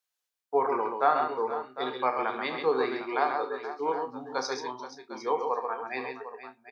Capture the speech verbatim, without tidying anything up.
Por lo tanto, el Parlamento de Irlanda del Sur nunca se constituyó formalmente.